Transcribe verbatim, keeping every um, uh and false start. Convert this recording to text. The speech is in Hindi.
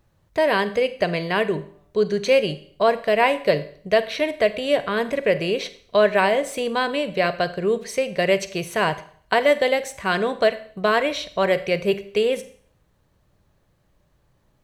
तरांतरिक तमिलनाडु, पुदुचेरी और कराईकल, दक्षिण तटीय आंध्र प्रदेश और रायलसीमा में व्यापक रूप से गरज के साथ अलग अलग स्थानों पर बारिश और अत्यधिक तेज़